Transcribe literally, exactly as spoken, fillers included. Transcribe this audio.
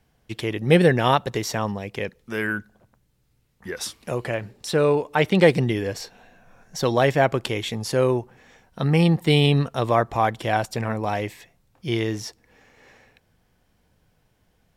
educated. Maybe they're not, but they sound like it. They're, yes. Okay. So I think I can do this. So life application. So a main theme of our podcast and our life is